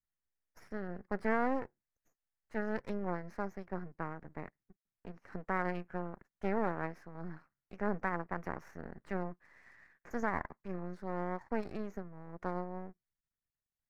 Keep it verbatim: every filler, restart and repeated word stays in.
是，我觉得就是英文算是一个很大的呗，很大的一个给我来说一个很大的绊脚石，就至少比如说会议什么都